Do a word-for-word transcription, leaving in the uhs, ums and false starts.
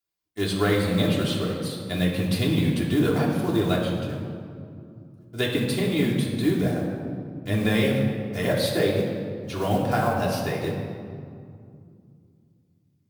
is raising interest rates, and they continue to do that right before the election, Jim. They continue to do that, and they, they have stated, Jerome Powell has stated,